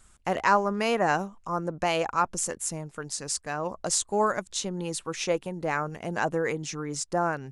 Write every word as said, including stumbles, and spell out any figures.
At Alameda, on the bay opposite San Francisco, a score of chimneys were shaken down and other injuries done.